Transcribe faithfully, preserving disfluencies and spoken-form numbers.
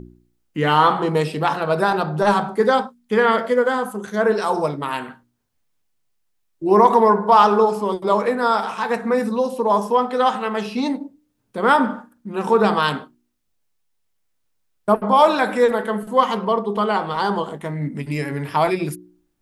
يا عم ماشي بقى، احنا بدأنا بدهب كده كده كده، دهب في الخيار الأول معانا. ورقم أربعة الأقصر، لو لقينا حاجة تميز الأقصر وأسوان كده واحنا ماشيين تمام ناخدها معانا. طب بقول لك ايه، انا كان في واحد برضو طالع معايا م- كان من من حوالي